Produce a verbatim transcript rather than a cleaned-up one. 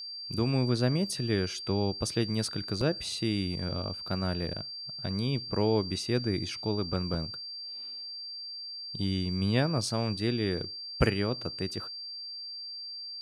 Думаю, вы заметили, что последние несколько записей э, в канале, они про беседы из школы Бэн-Бэнг. И меня на самом деле прет от этих